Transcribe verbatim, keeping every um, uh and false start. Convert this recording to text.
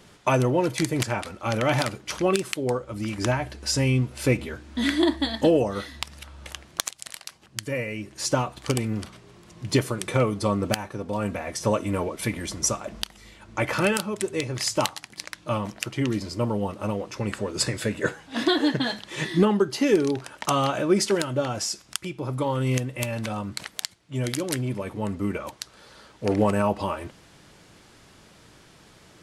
either one of two things happen. Either I have twenty-four of the exact same figure, or they stopped putting different codes on the back of the blind bags to let you know what figure's inside. I kind of hope that they have stopped um, for two reasons. Number one, I don't want twenty-four of the same figure. Number two, uh, at least around us, people have gone in and, um, you know, you only need like one Budo or one Alpine.